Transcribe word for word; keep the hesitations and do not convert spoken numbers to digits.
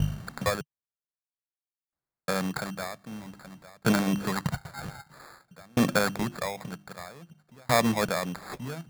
quasi ähm, Kandidaten und Kandidatinnen zurück. Dann äh, geht es auch mit drei. Wir haben heute Abend vier